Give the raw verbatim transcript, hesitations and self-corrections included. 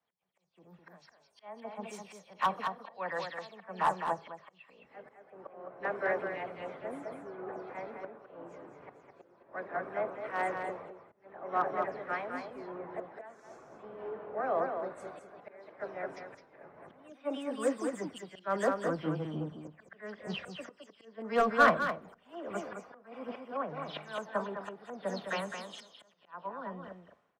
And the countries outside the border, starting from that southwest country. Every single member of the United Nations who attends or government has a lot of time to address the world with from their perspective. The attendees live with on this solution pictures in real time. Hey, it looks so ready to get going. General Assembly President Dennis Francis, Gavel, and